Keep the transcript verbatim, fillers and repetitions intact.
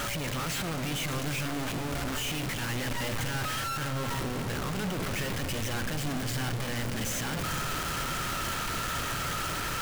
je glasova biće održano u kući Kralja Petra prvog u Beogradu. Početak je zakazan za devetnaest sati.